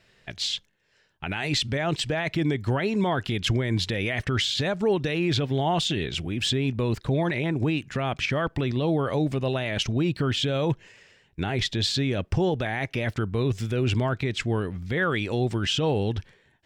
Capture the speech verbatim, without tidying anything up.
That's a nice bounce back in the grain markets Wednesday after several days of losses. We've seen both corn and wheat drop sharply lower over the last week or so. Nice to see a pullback after both of those markets were very oversold.